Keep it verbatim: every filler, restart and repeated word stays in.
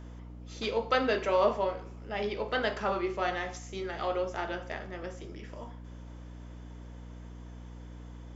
he open the drawer for like he open the cupboard before and I've seen like all those others that I've never seen before